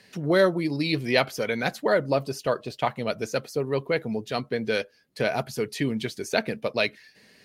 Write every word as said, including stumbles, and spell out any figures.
where we leave the episode. And that's where I'd love to start just talking about this episode real quick. And we'll jump into to episode two in just a second. But like,